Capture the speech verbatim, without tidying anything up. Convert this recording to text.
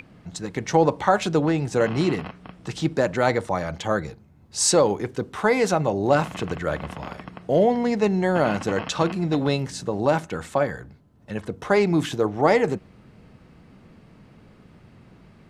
to then control the parts of the wings that are needed to keep that dragonfly on target. So if the prey is on the left of the dragonfly, only the neurons that are tugging the wings to the left are fired. And if the prey moves to the right of the